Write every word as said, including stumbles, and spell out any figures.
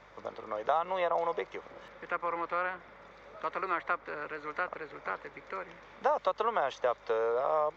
pentru noi, dar nu era un obiectiv. Etapa următoare? Toată lumea așteaptă rezultate, rezultate, victorii. Da, toată lumea așteaptă.